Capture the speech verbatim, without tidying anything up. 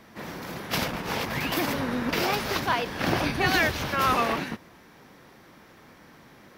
Nice to fight. Killer Snow.